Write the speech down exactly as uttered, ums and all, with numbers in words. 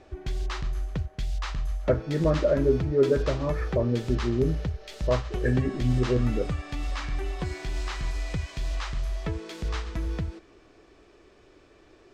Hat jemand eine violette Haarspange gesehen? Fragt Elli in die Runde.